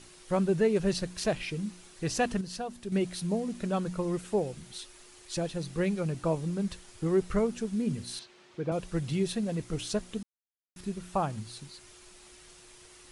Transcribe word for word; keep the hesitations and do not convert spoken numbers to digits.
From the day of his accession, he set himself to make small economical reforms, such as bring on a government the reproach of meanness, without producing any perceptible to the finances.